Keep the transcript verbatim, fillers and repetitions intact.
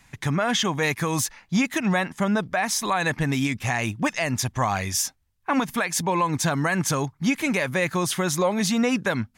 Commercial vehicles you can rent from the best lineup in the U K with Enterprise. And with flexible long-term rental, you can get vehicles for as long as you need them,